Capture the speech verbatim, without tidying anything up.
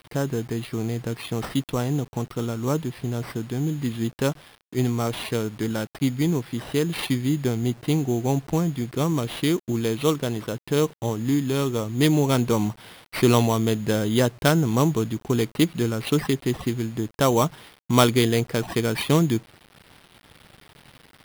cadre des journées d'action citoyenne contre la loi de finances deux mille dix-huit, une marche de la tribune officielle suivie d'un meeting au rond-point du Grand Marché où les organisateurs ont lu leur mémorandum. Selon Mohamed Yatan, membre du collectif de la société civile de Tawa, malgré l'incarcération de